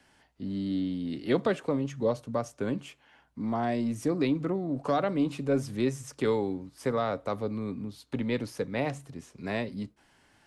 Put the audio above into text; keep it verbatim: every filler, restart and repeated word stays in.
E eu particularmente gosto bastante, mas eu lembro claramente das vezes que eu, sei lá, tava no- nos primeiros semestres, né?